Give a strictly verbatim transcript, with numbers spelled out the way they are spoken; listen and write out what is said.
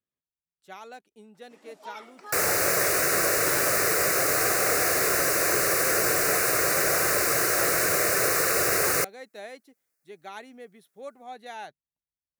चालक इंजन के चालू लगैत अछि जे गाड़ी में विस्फोट भऽ जायत।